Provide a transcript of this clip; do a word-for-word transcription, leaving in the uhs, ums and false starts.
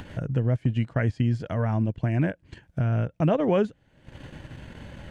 uh, the refugee crises around the planet. Uh, another was